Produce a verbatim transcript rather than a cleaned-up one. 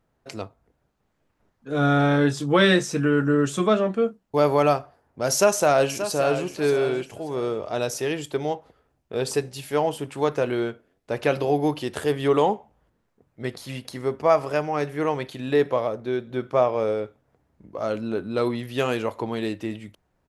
là. Euh, ouais, c'est le, le sauvage un peu. Ouais, voilà. Bah ça, ça, aj- ça ajoute, euh, je trouve, euh, à la série, justement, euh, cette différence où tu vois, t'as le, t'as Khal Drogo qui est très violent, mais qui, qui veut pas vraiment être violent, mais qui l'est par, de, de par euh, bah, l- là où il vient et genre comment il a été éduqué.